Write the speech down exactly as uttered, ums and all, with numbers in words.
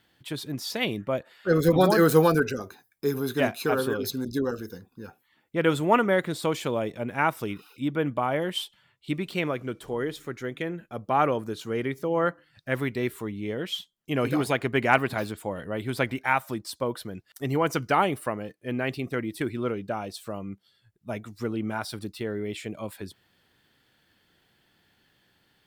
just insane. But it was a wonder, one, it was a wonder drug. It was going to yeah, cure everything. It was going to do everything. Yeah. Yeah. There was one American socialite, an athlete, Eben Byers. He became like notorious for drinking a bottle of this Radithor every day for years. You know, he yeah. was like a big advertiser for it, right? He was like the athlete spokesman, and he winds up dying from it in nineteen thirty-two. He literally dies from like really massive deterioration of his